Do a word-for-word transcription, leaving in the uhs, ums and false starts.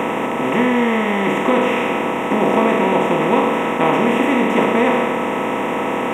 du scotch pour remettre mon morceau de bois. Alors je me suis fait des petits repères.